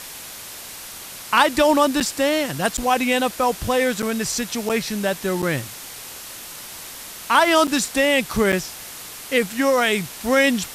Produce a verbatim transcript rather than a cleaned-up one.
I don't understand. That's why the N F L players are in the situation that they're in. I understand, Chris, if you're a fringe